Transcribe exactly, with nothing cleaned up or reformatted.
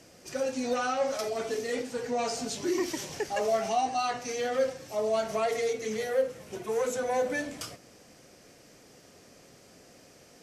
It's going to be loud. I want the neighbors across the street. I want Hallmark to hear it. I want Rite Aid to hear it. The doors are open.